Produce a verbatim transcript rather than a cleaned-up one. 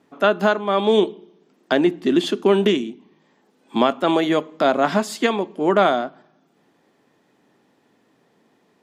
మతధర్మము అని తెలుసుకోండి. మతము యొక్క రహస్యము కూడా